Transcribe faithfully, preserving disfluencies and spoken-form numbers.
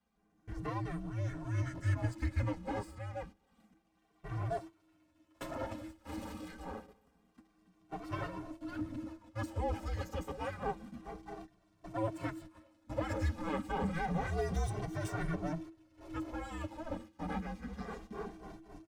He's down there really, really deep. He's kicking up dust. This whole thing is just a lighter. No, it's way deeper than I thought. Yeah, what do you want to do with the fish right here, bro? Just put it in the car.